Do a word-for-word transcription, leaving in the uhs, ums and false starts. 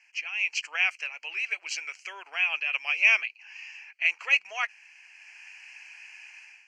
Giants drafted, I believe it was in the third round out of Miami. And Greg Mark...